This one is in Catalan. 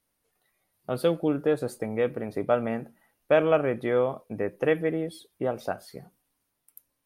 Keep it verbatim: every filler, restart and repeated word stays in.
El seu culte s'estengué principalment per la regió de Trèveris i Alsàcia.